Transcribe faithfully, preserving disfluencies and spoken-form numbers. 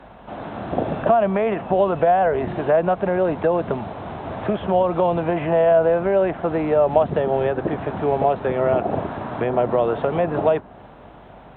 Kind of made it for the batteries because I had nothing to really do with them. Too small to go in the Visionaire. They were really for the uh, Mustang when we had the P fifty-one Mustang around, me and my brother. So I made this light